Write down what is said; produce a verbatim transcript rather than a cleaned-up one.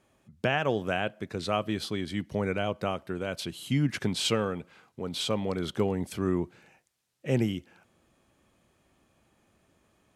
battle that? Because obviously, as you pointed out, Doctor, that's a huge concern when someone is going through any